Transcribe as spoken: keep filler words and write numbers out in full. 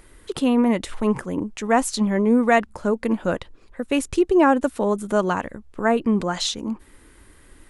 She came in a twinkling, dressed in her new red cloak and hood, her face peeping out of the folds of the latter, bright and blushing.